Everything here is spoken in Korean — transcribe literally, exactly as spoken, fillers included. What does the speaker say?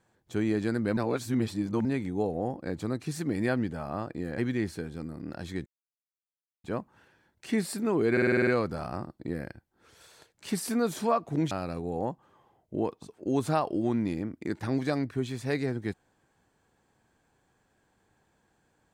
저희 예전에 멤버와 스매시도 너무 얘기고, 예, 저는 키스 매니아입니다. 예, 헤비돼 있어요. 저는 아시겠죠? 키스는 외래어다. 예, 키스는 수학 공식이라고 오사오오 님 당구장 표시 세 개 해놓게.